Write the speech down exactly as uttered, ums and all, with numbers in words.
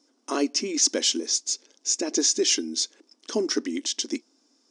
I T specialists, statisticians contribute to the